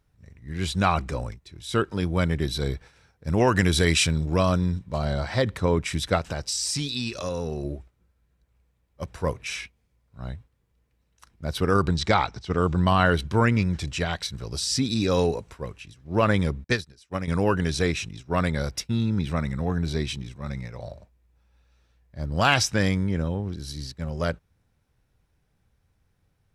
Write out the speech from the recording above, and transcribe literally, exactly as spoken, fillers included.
You're just not going to. Certainly when it is a an organization run by a head coach who's got that C E O approach, right? That's what Urban's got. That's what Urban Meyer is bringing to Jacksonville, the C E O approach. He's running a business, running an organization. He's running a team. He's running an organization. He's running it all. And the last thing, you know, is he's going to let